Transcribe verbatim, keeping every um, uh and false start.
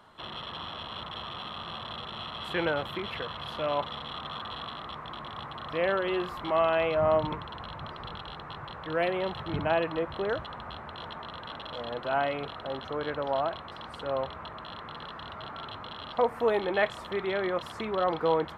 soon in the future. So there is my um, uranium from United Nuclear, and I, I enjoyed it a lot. So hopefully in the next video you'll see what I'm going to